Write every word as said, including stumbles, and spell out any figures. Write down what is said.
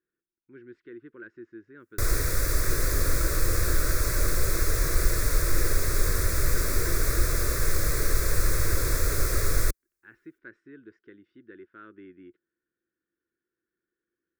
Moi, je me suis qualifié pour la C C C en fait. Assez facile de se qualifier, d'aller faire des, des,